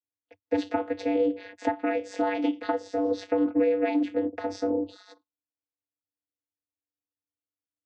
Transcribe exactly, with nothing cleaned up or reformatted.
This property separates sliding puzzles from rearrangement puzzles.